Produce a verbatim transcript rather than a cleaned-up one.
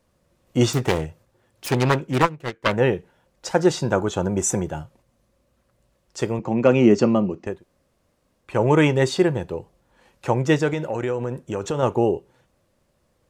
이 시대 주님은 이런 결단을 찾으신다고 저는 믿습니다. 지금 건강이 예전만 못해도, 병으로 인해 씨름해도, 경제적인 어려움은 여전하고